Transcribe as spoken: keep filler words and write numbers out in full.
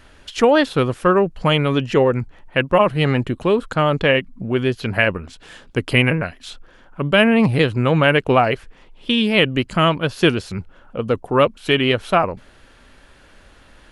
His choice of the fertile plain of the Jordan had brought him into close contact with its inhabitants, the Canaanites. Abandoning his nomadic life, he had become a citizen of the corrupt city of Sodom.